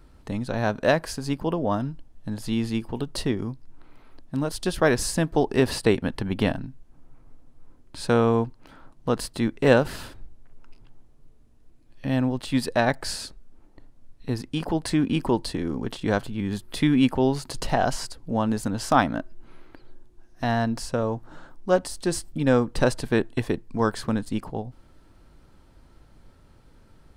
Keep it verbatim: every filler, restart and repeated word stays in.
things. I have x is equal to one and z is equal to two. And let's just write a simple if statement to begin. So let's do if, and we'll choose x is equal to equal to, which you have to use two equals to test. One is an assignment. And so let's just, you know, test if it if it works when it's equal.